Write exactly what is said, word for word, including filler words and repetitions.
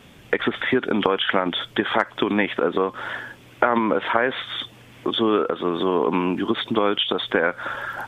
existiert in Deutschland de facto nicht. Also ähm, es heißt so, also so im Juristendeutsch, dass der